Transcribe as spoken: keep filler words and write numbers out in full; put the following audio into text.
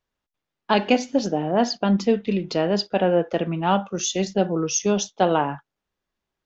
Aquestes dades van ser utilitzades per a determinar el procés d'evolució estel·lar.